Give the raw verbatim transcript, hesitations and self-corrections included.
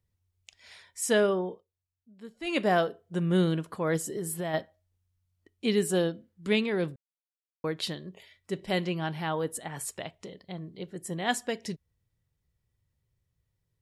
So the thing about the moon, of course, is that it is a bringer of fortune, depending on how it's aspected. And if it's an aspect to